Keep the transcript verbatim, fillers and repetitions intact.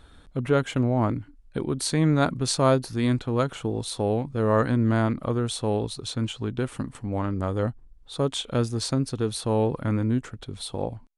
Objection one. It would seem that besides the intellectual soul, there are in man other souls essentially different from one another, such as the sensitive soul and the nutritive soul.